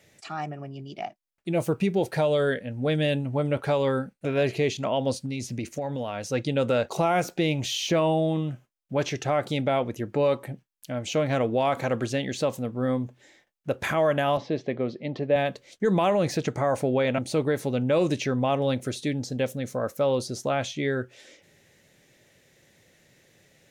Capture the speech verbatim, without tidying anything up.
time and when you need it. You know, for people of color and women, women of color, the education almost needs to be formalized. Like, you know, the class being shown what you're talking about with your book, um, showing how to walk, how to present yourself in the room, the power analysis that goes into that. You're modeling such a powerful way. And I'm so grateful to know that you're modeling for students and definitely for our fellows this last year.